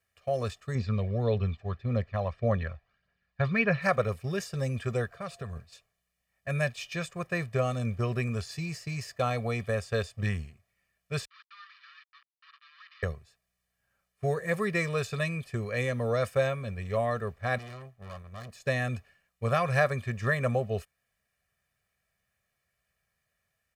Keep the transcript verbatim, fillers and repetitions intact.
tallest trees in the world in Fortuna, California, have made a habit of listening to their customers. And that's just what they've done in building the C C Skywave S S B, the radios. For everyday listening to A M or F M in the yard or patio or on the nightstand without having to drain a mobile phone.